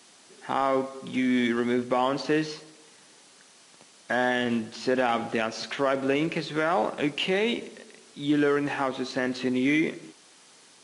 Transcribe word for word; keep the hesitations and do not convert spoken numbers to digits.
how you remove bounces, and set up the unsubscribe link as well. Okay, you learn how to send to new